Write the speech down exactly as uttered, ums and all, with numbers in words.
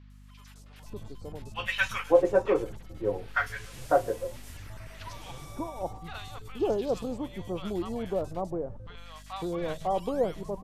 Вот я сейчас тоже. Вот я сейчас тоже сделал. Как это? Как это? Я, я прыжок не сожму и удар на Б. А, Б и потом...